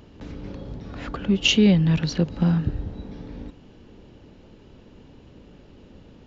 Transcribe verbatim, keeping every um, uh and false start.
включи эн эр зэ пэ